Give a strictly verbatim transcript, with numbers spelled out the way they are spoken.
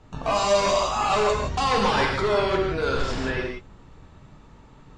Oh, oh, oh my goodness me.